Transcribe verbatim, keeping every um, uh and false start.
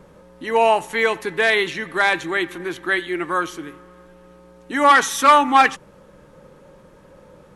you all feel today as you graduate from this great university. You are so much